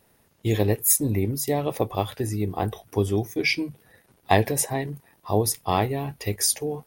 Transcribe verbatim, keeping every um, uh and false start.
Ihre letzten Lebensjahre verbrachte sie im anthroposophischen Altersheim Haus Aja Textor.